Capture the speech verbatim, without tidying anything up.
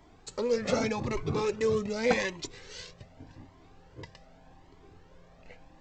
I'm gonna try and open up the Mountain Dew with my hands.